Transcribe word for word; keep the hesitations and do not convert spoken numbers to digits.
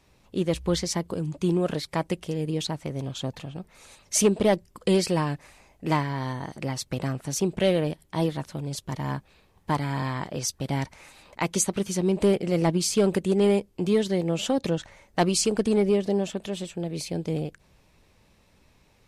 y después ese continuo rescate que Dios hace de nosotros, ¿no? Siempre es la, la, la esperanza, siempre hay razones para, para esperar. Aquí está precisamente la visión que tiene Dios de nosotros. La visión que tiene Dios de nosotros es una visión de,